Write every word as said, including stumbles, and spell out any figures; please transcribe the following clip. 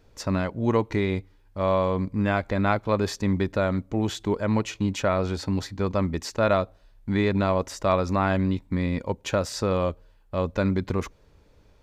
cené úroky, uh, nějaké náklady s tím bytem, plus tu emoční část, že se musíte o ten byt starat, vyjednávat stále s nájemníkmi, občas uh, ten byt trošku